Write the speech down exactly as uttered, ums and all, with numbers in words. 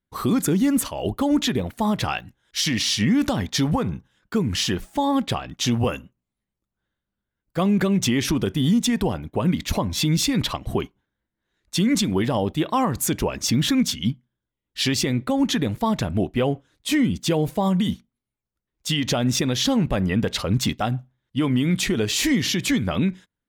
菏泽烟草高质量发展是时代之问，更是发展之问。刚刚结束的第一阶段管理创新现场会，紧紧围绕第二次转型升级，实现高质量发展目标聚焦发力，既展现了上半年的成绩单，又明确了叙事聚能